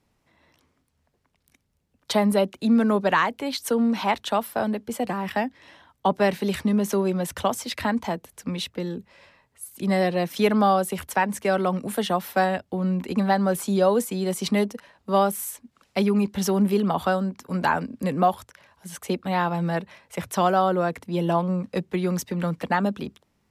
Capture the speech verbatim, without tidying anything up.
Gen Z immer noch bereit ist, zum hart zu arbeiten und etwas zu erreichen, aber vielleicht nicht mehr so, wie man es klassisch kennt hat. Zum Beispiel in einer Firma sich zwanzig Jahre lang aufschaffen und irgendwann mal C E O sein. Das ist nicht, was eine junge Person will machen und, und auch nicht macht. Also das sieht man ja auch, wenn man sich die Zahlen anschaut, wie lange jemand Jungs beim Unternehmen bleibt.